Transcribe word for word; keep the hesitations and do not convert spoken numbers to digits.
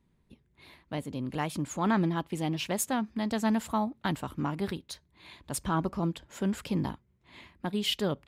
Weil sie den gleichen Vornamen hat wie seine Schwester, nennt er seine Frau einfach Marguerite. Das Paar bekommt fünf Kinder. Marie stirbt